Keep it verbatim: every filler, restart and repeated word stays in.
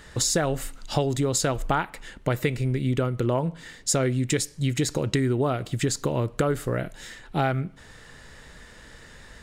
yourself hold yourself back by thinking that you don't belong. So you just you've just got to do the work. You've just got to go for it. Um,